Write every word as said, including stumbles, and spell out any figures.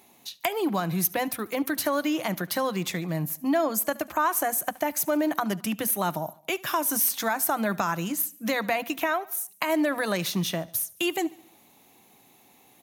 Anyone who's been through infertility and fertility treatments knows that the process affects women on the deepest level. It causes stress on their bodies, their bank accounts, and their relationships. Even